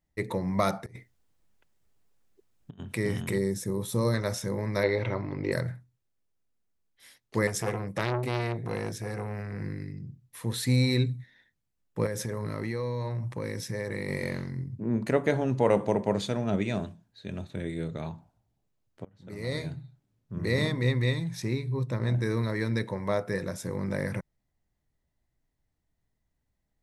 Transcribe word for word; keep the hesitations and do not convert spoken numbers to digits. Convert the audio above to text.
de combate que, Ujú. que se usó en la Segunda Guerra Mundial. Puede ser un tanque, puede ser un fusil, puede ser un avión, puede ser... em, Mm, Creo que es un por, por, por ser un avión, si no estoy equivocado. Por ser un avión. bien, bien, Ujú. bien, bien. Sí, justamente de un avión de combate de la Segunda Guerra.